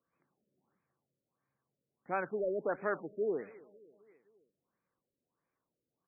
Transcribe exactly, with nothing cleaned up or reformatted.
Trying to figure out what that purpose is.